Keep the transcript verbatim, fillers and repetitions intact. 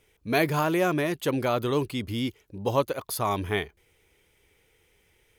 میگھالیہ میں چمگادڑوں کی بھی بہت اقسام ہیں۔